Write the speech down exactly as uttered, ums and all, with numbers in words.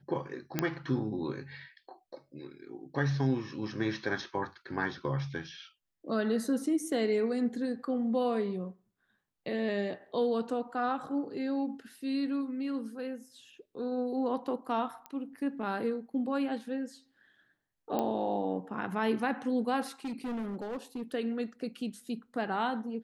Como é que tu. Quais são os, os meios de transporte que mais gostas? Olha, sou sincera, eu entre comboio, eh, ou autocarro, eu prefiro mil vezes o, o autocarro, porque pá, eu, o comboio às vezes oh, pá, vai, vai por lugares que, que eu não gosto e eu tenho medo que aquilo fique parado.